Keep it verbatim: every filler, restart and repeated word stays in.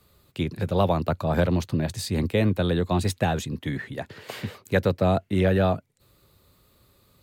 sieltä lavan takaa hermostuneesti siihen kentälle, joka on siis täysin tyhjä. Ja, tota, ja, ja